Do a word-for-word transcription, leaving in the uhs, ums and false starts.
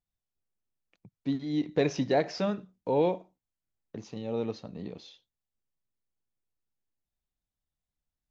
Pi- Percy Jackson o El Señor de los Anillos.